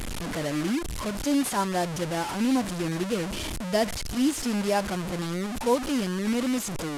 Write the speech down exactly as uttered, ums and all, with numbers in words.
ರಲ್ಲಿ ಕೊಚ್ಚಿನ್ ಸಾಮ್ರಾಜ್ಯದ ಅನುಮತಿಯೊಂದಿಗೆ Dutch East India ಕಂಪನಿಯು ಕೋಟೆಯನ್ನು ನಿರ್ಮಿಸಿತು.